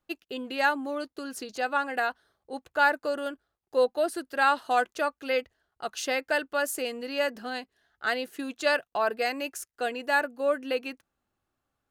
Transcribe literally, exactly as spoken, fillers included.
organic India मूळ तुलसीच्या वांगडा, उपकार करून कोकोसुत्रा हॉट चॉकोलेट, अक्षयकल्प सेंद्रीय धंय आनी फ्युचर ऑरगॅनिक्स कणीदार गोड लेगीत